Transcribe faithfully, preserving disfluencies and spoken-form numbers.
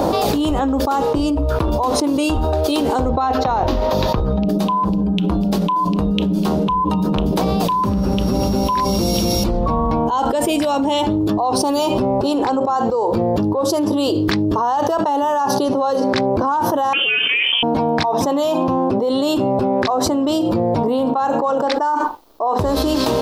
तीन अनुपात तीन, ऑप्शन डी तीन अनुपात चार। आपका सही जवाब है ऑप्शन ए तीन अनुपात दो। क्वेश्चन थ्री, भारत का पहला राष्ट्रीय ध्वज कहाँ फहराया? Option A Delhi, option be green park Kolkata, option C